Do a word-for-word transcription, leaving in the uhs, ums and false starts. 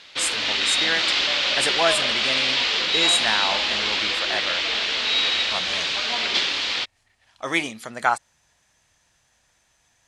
and Holy Spirit, as it was in the beginning, is now, and will be forever. Amen. A reading from the Gospel.